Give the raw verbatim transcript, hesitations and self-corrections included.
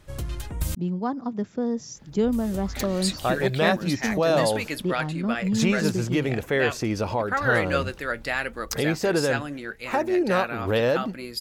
Being one of the first German restaurants. Uh, in Matthew twelve, this week is brought to you by Jesus is giving the Pharisees now, a hard time. You probably know that there are data brokers and he out said there to them, selling your internet have you not data read? Companies